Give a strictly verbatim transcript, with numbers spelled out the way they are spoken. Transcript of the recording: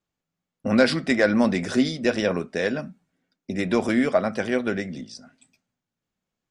On ajoute également des grilles derrière l'autel et des dorures à l'intérieur de l'église.